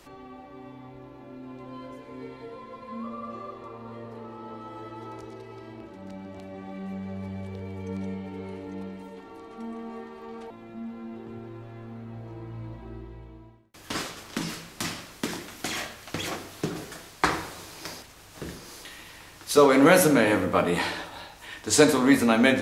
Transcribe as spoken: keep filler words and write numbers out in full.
So in resume, everybody, the central reason I made